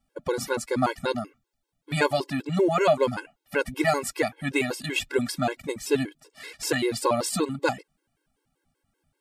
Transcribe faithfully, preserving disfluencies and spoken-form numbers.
på den svenska marknaden. Vi har valt ut några av de här för att granska hur deras ursprungsmärkning ser ut, säger Sara Sundberg.